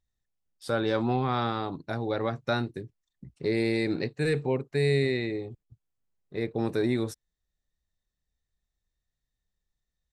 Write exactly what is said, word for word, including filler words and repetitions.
Salíamos a, a jugar bastante. Eh, este deporte, eh, como te digo,